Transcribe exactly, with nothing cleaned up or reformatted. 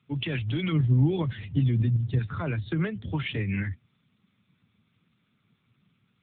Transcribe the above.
bocage de nos jours. Il le dédicacera la semaine prochaine.